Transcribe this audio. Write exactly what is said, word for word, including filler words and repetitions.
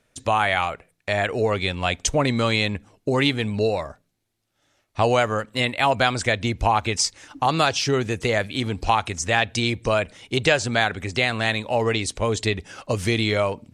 buyout at Oregon, like twenty million dollars or even more. However, and Alabama's got deep pockets. I'm not sure that they have even pockets that deep, but it doesn't matter because Dan Lanning already has posted a video